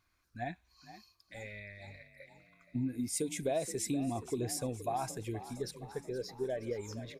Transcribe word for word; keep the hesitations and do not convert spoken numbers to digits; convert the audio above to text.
né? É... E se eu tivesse assim uma coleção vasta de orquídeas, com certeza seguraria aí uma de